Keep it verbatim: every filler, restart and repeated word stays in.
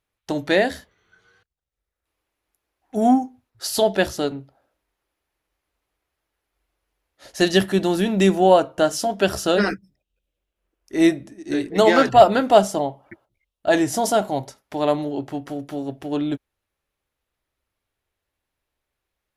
Ton père ou cent personnes. Ça veut dire que dans une des voies, t'as cent personnes et, et- Euh, non, même Égal. pas, même pas cent. Allez, cent cinquante pour l'amour, pour, pour, pour, pour le